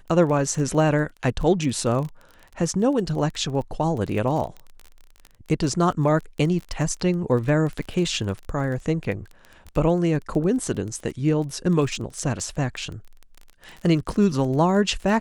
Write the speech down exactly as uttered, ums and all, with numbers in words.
Otherwise, his letter, "I told you so," has no intellectual quality at all. It does not mark any testing or verification of prior thinking, but only a coincidence that yields emotional satisfaction, and includes a large fact